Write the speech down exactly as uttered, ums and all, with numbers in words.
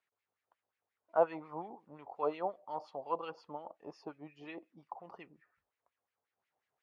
Avec vous, nous croyons en son redressement et ce budget y contribue.